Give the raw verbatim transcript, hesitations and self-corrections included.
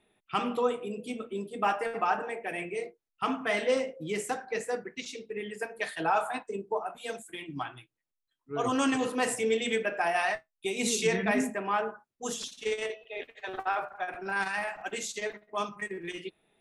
हम तो इनकी इनकी बातें बाद में करेंगे, हम पहले ये सब के सब ब्रिटिश इंपीरियलिज्म के खिलाफ हैं, तो इनको अभी हम फ्रेंड मानेंगे। और उन्होंने उसमें सिमिली भी बताया है कि इस शेयर का इस्तेमाल उस शेयर के खिलाफ करना है और इस शेयर को हम फिर